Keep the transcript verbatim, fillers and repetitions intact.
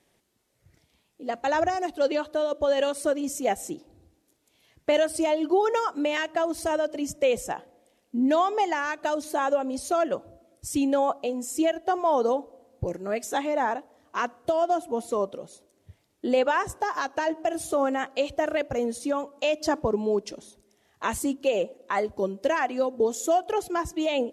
Y la palabra de nuestro Dios Todopoderoso dice así: pero si alguno me ha causado tristeza, no me la ha causado a mí solo, sino en cierto modo, por no exagerar, a todos vosotros. Le basta a tal persona esta reprensión hecha por muchos. Así que, al contrario, vosotros más bien